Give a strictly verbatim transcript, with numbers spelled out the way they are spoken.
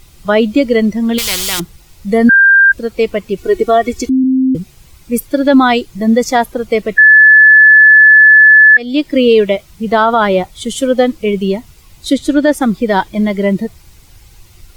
വൈദ്യഗ്രന്ഥങ്ങളിലെല്ലാം ദന്തശാസ്ത്രത്തെപ്പറ്റി പ്രതിപാദിച്ചിട്ടുണ്ടെങ്കിലും വിസ്തൃതമായി ദന്തശാസ്ത്രത്തെപ്പറ്റി ശല്യക്രിയയുടെ പിതാവായ ശുശ്രുതൻ എഴുതിയ ശുശ്രുത സംഹിത എന്ന ഗ്രന്ഥ